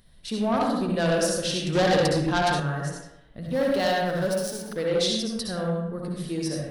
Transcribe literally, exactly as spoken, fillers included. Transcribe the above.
She wanted to be noticed, but she dreaded to be patronized, and here again her hostess's gradations of tone were confusing.